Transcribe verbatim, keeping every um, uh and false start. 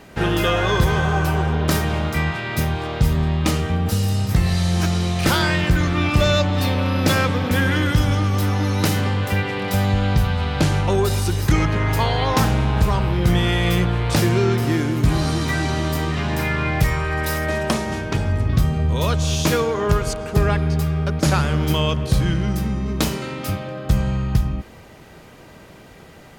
Time or two.